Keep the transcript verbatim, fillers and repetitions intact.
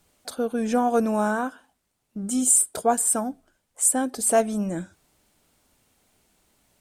quatre rue Jean Renoir, dix, trois cents, Sainte-Savine